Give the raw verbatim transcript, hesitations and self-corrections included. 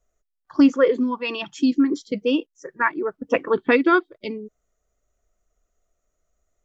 Please let us know of any achievements to date that you were particularly proud of. And